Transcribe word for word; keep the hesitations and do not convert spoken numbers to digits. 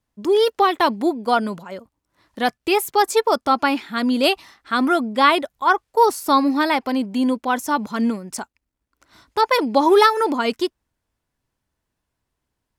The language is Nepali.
दुईपल्ट बुक गर्नुभयो र त्यसपछि पो तपाईँ हामीले हाम्रो गाइड अर्को समूहलाई पनि दिनुपर्छ भन्नुहुन्छ। तपाईँ बहुलाउनुभयो कि